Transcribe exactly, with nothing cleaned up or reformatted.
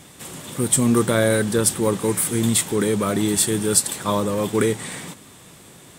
প্রচণ্ড tired, just workout finish করে বাড়ি এসে জাস্ট খাওয়া দাওয়া করে